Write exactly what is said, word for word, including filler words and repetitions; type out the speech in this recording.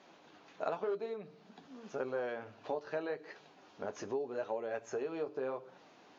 אנחנו יודעים, אצל לפחות חלק מהציבור, בדרך כלל היה צעיר יותר,